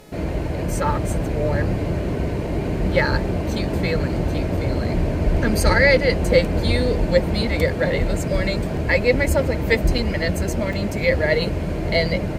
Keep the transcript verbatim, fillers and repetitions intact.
and socks. It's warm. Yeah, cute feeling, cute feeling. I'm sorry I didn't take you with me to get ready this morning. I gave myself like fifteen minutes this morning to get ready, and